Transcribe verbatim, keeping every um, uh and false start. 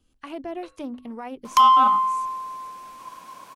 I had better think and write of something else.